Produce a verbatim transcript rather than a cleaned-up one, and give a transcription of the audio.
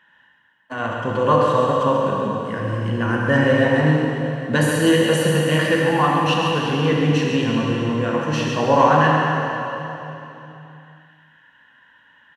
آآ قدرات خارقة ب يعني اللي عندها يعني، بس بس في الآخر هم عندهم شفرة جينية بيمشوا بيها، ما بي ما بيعرفوش يطوّروا عنها.